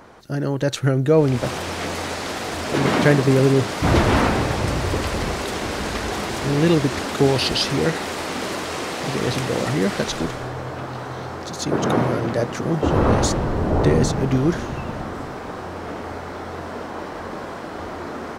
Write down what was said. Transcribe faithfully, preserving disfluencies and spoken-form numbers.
I know that's where I'm going, but I'm trying to be a little, a little bit cautious here. There's a door here, that's good. Let's see what's going on in that room. So there's, there's a dude.